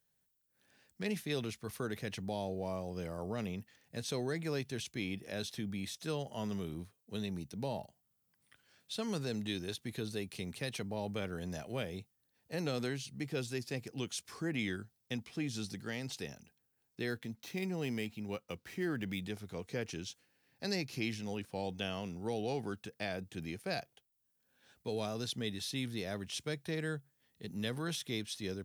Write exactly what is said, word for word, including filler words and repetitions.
Many fielders prefer to catch a ball while they are running, and so regulate their speed as to be still on the move when they meet the ball. Some of them do this because they can catch a ball better in that way, and others because they think it looks prettier and pleases the grandstand. They are continually making what appear to be difficult catches, and they occasionally fall down and roll over to add to the effect. But while this may deceive the average spectator, it never escapes the other